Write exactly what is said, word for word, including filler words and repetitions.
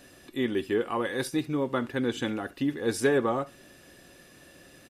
ähnliche, aber er ist nicht nur beim Tennis Channel aktiv, er ist selber